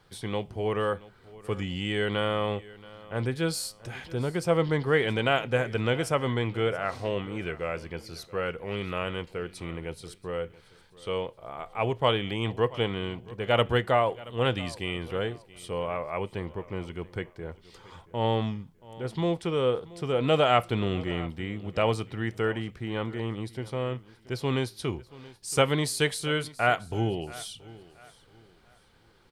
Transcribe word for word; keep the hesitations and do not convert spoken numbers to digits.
you know, Porter for the year now. And they just, the Nuggets haven't been great. And they're not, the Nuggets haven't been good at home either, guys, against the spread. Only nine and thirteen against the spread. So uh, I would probably lean Brooklyn, and they got to break out one of these games, right? So I, I would think Brooklyn is a good pick there. Um, let's move to the to the another afternoon game, D. That was a three thirty p.m. game Eastern time. This one is too. seventy-sixers at Bulls.